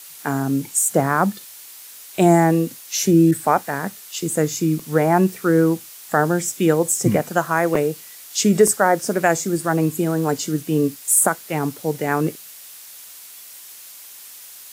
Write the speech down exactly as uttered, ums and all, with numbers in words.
um, stabbed, and she fought back. She says she ran through farmers' fields to mm. get to the highway. She described sort of as she was running, feeling like she was being sucked down, pulled down.